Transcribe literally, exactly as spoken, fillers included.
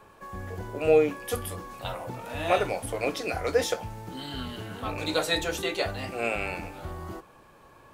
思いつつ、なるほどね。まあでもそのうちになるでしょう。うん、まあ国が成長していけばね。うん。